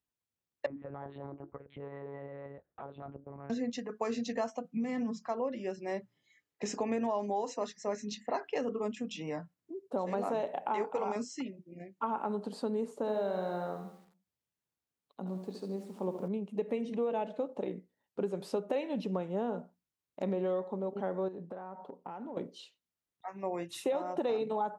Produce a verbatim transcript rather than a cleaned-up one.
Na janta, porque a janta, pelo menos, a gente, depois a gente gasta menos calorias, né? Porque se comer no almoço, eu acho que você vai sentir fraqueza durante o dia. Então, Sei mas lá. é a, Eu, pelo a, menos, sinto, né? a, a nutricionista a nutricionista falou pra mim que depende do horário que eu treino. Por exemplo, se eu treino de manhã, é melhor eu comer o carboidrato à noite. À noite. Se eu Ah, tá. treino à